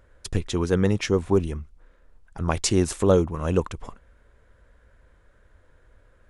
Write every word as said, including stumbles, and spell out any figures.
This picture was a miniature of William, and my tears flowed when I looked upon it.